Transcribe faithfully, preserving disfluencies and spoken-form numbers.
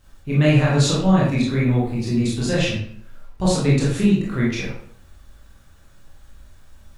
He may have a supply of these green orchids in his possession, possibly to feed the creature.